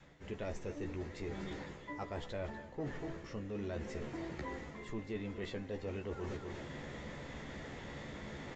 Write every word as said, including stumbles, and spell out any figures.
সূর্যটা আস্তে আস্তে ডুবছে, আকাশটা খুব খুব সুন্দর লাগছে, সূর্যের ইমপ্রেশনটা জলের ওপরে।